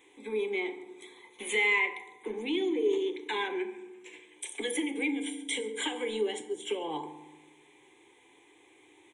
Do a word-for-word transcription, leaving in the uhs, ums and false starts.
agreement that really um, was an agreement to cover U S withdrawal.